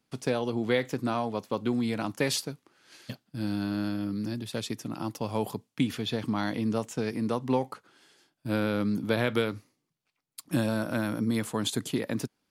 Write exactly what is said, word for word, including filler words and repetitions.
vertelde. Hoe werkt het nou? Wat, wat doen we hier aan testen? Ja. Uh, dus daar zitten een aantal hoge pieven zeg maar, in, dat, uh, in dat blok. Uh, we hebben uh, uh, meer voor een stukje entertainment